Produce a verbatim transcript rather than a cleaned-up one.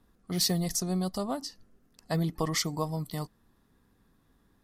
Że się nie chce wymiotować? Emil poruszył głową w nie.